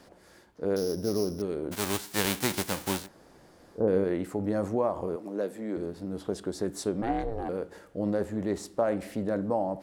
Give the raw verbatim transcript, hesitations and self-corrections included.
euh, de l'austérité qui est imposée. Euh, il faut bien voir, on l'a vu, euh, ne serait-ce que cette semaine, euh, on a vu l'Espagne finalement